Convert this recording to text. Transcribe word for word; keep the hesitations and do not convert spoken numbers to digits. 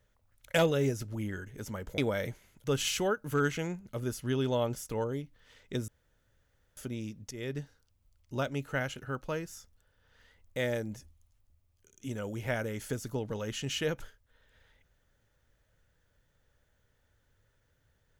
L A is weird, is my point. Anyway, the short version of this really long story is Stephanie did let me crash at her place. And, you know, we had a physical relationship.